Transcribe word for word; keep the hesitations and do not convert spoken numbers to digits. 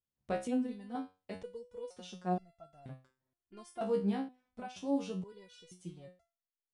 По тем временам это был просто шикарный подарок. Но с того дня прошло уже более шести лет.